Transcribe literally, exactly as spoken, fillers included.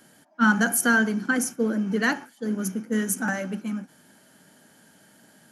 Um, that started in high school, and it actually was because I became a